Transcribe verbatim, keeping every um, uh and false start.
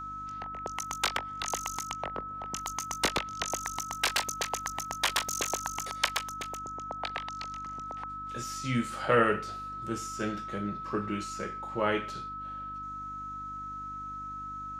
As you've heard, this synth can produce a quite